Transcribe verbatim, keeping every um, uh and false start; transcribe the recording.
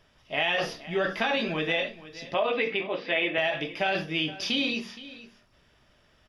As you're cutting with it, supposedly people say that because the teeth